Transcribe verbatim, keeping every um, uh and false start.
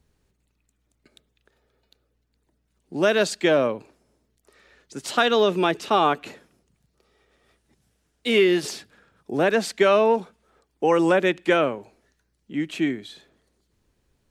Let us go. The title of my talk is Let Us Go or Let It Go. You choose.